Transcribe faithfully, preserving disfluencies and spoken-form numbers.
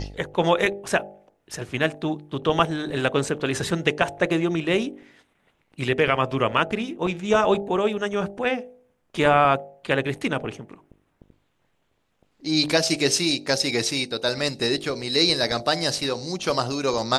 es como, es, o sea, si al final tú, tú tomas la conceptualización de casta que dio Milei y le pega más duro a Macri hoy día, hoy por hoy, un año después, que a, que a la Cristina, por ejemplo. Y casi que sí, casi que sí, totalmente. De hecho, Milei en la campaña ha sido mucho más duro con